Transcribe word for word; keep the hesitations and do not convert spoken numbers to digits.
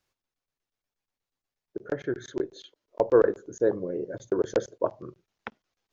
The pressure switch operates the same way as the recessed button.